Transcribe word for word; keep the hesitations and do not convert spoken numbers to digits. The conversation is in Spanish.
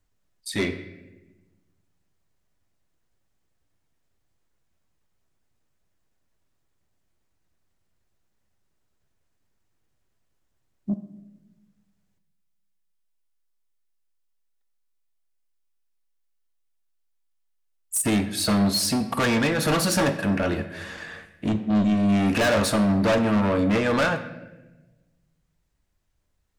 Sí, sí, son cinco años y medio, son once semestres en realidad. Y, y claro, son dos años y medio más.